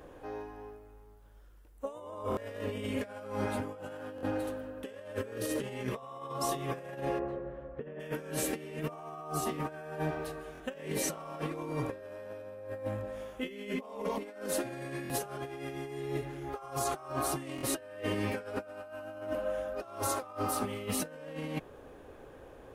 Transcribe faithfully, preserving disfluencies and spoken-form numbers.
O veliká očulet, det vustig hva si vet, det vustig hva si vet, hei sa jo i folkens hus er vi, da skal smi seg, da skal smi seg.